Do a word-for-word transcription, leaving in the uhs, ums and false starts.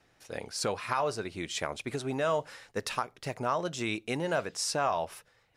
things. So how is it a huge challenge? Because we know that t- technology in and of itself